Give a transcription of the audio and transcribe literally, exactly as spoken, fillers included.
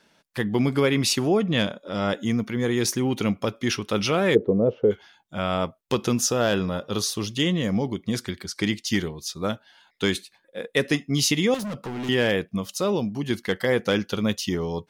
как бы мы говорим сегодня, и, например, если утром подпишут Agile, то наши потенциально рассуждения могут несколько скорректироваться, да, то есть это несерьезно повлияет, но в целом будет какая-то альтернатива. Вот